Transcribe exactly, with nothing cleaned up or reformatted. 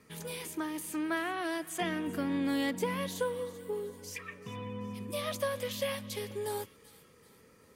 Мне с моей самооценкой, но я держусь. И мне что-то шепчет, но